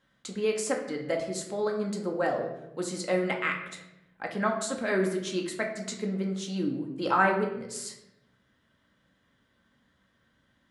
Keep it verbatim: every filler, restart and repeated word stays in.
To be accepted that his falling into the well was his own act, I cannot suppose that she expected to convince you, the eyewitness,